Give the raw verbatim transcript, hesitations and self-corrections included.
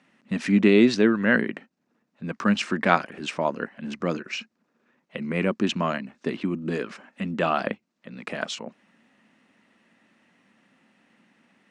In a few days they were married, and the prince forgot his father and his brothers, and made up his mind that he would live and die in the castle.